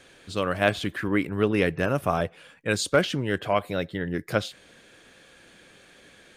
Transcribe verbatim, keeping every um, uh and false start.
owner has to create and really identify, and especially when you're talking like, you know, your customer